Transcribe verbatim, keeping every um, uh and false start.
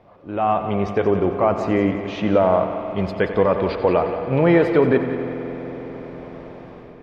la Ministerul Educației și la Inspectoratul Școlar. Nu este o de